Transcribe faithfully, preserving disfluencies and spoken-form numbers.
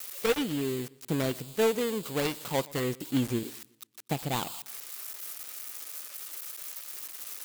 they use to make building great cultures easy. Check it out.